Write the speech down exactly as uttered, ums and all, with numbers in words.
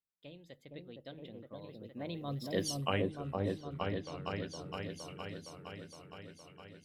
Games are typically dungeon crawls with many monsters.